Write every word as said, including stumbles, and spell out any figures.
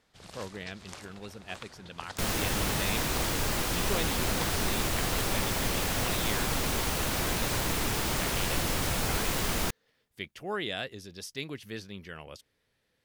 program in journalism, ethics, and democracy at Notre Dame. He joined the university after spending twenty years. Victoria is a distinguished visiting journalist.